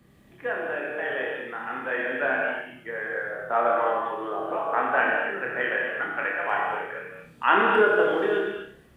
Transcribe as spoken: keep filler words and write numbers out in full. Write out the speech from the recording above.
அந்த ரிட்டைலேஷன் அந்த எந்த அணிக்கு சாதகமாக சொல்லுவாங்களோ அந்த அணிக்கு ரிட்டைலேஷன் கிடைக்க வாய்ப்பு இருக்குது. அன்று அந்த முடிவு